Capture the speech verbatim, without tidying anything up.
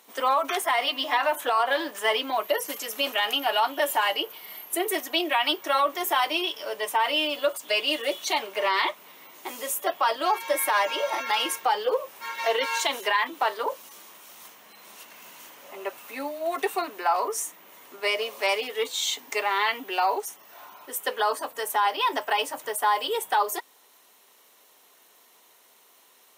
Throughout the saree we have a floral zari motifs which has been running along the saree. Since it's been running throughout the saree, the saree looks very rich and grand. And this is the pallu of the saree, a nice pallu, a rich and grand pallu. And a beautiful blouse, very very rich grand blouse. This is the blouse of the saree, and the price of the saree is one thousand.